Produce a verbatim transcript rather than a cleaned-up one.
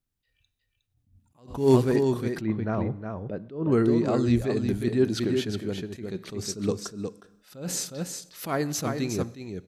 I'll go over it quickly now, but don't worry, I'll leave it in the video description if you want to take a closer look. First, find something